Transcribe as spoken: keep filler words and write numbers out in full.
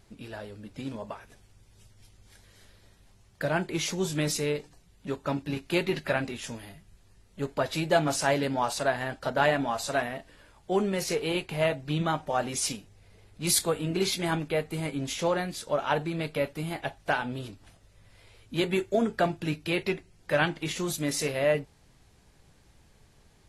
इला यौमिद्दीन व बाद। करंट इश्यूज में से जो कॉम्प्लिकेटेड करंट इशू हैं, जो पेचीदा मसाइल मुआसरा हैं, कदाया मुआसरा हैं, उनमें से एक है बीमा पॉलिसी, जिसको इंग्लिश में हम कहते हैं इंश्योरेंस और अरबी में कहते हैं अत्तामीन। ये भी उन कॉम्प्लिकेटेड करंट इश्यूज में से है